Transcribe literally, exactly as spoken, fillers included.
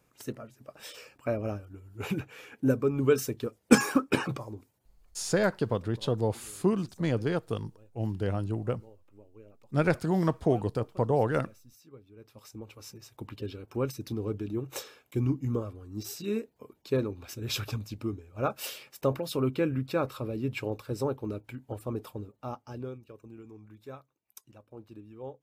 Je sais pas, je sais pas. Après, voilà, le, le, la bonne nouvelle, c'est que... Pardon. Säker på att Richard var fullt medveten om det han gjorde. När rättegången har pågått ett par dagar. Violette, forcément, tu vois, c'est, c'est compliqué à gérer pour elle. C'est une rébellion que nous, humains, avons initiée. Ok, donc bah, ça les choque un petit peu, mais voilà. C'est un plan sur lequel Lucas a travaillé durant treize ans et qu'on a pu enfin mettre en œuvre. Ah, Anon, qui a entendu le nom de Lucas, il apprend qu'il est vivant.